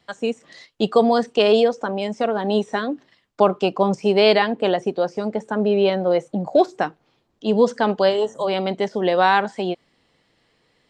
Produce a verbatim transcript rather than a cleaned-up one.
nazis y cómo es que ellos también se organizan porque consideran que la situación que están viviendo es injusta y buscan, pues, obviamente sublevarse y